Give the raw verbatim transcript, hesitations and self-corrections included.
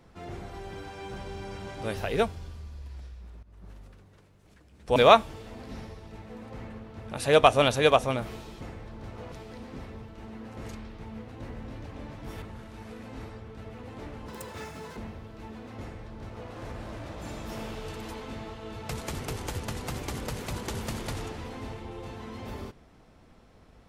¿Dónde se ha ido? ¿Por dónde va? Ha salido para zona, ha salido para zona.